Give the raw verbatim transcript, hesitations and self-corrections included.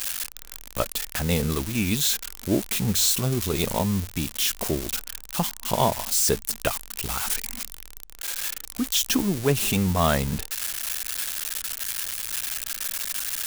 But Annie and Louise, walking slowly on the beach, called, "Ha, ha," said the duck, laughing, which to a waking mind